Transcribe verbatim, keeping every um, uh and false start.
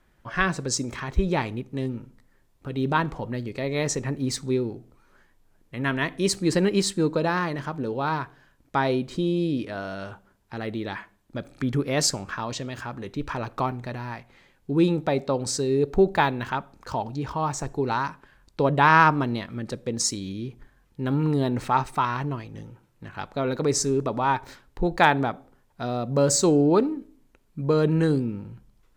ห้างสรรพสินค้าที่ใหญ่นิดนึงพอดีบ้านผมเนี่ยอยู่ใกล้ๆเซ็นทรัลอีสต์วิวแนะนำนะอีสต์วิวเซ็นทรัลอีสต์วิวก็ได้นะครับหรือว่าไปที่เอ่ออะไรดีล่ะแบบ บี ทู เอส ของเขาใช่ไหมครับหรือที่พารากอนก็ได้วิ่งไปตรงซื้อผู้กันนะครับของยี่ห้อซากุระตัวด้ามมันเนี่ยมันจะเป็นสีน้ำเงินฟ้าฟ้าหน่อยนึงนะครับก็แล้วก็ไปซื้อแบบว่าผู้กันแบบเอ่อเบอร์ศูนย์เบอร์หนึ่ง